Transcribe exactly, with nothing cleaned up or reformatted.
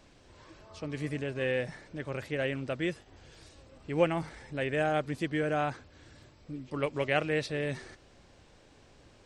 son difíciles de, de corregir ahí en un tapiz. Y bueno, la idea al principio era bloquearle ese,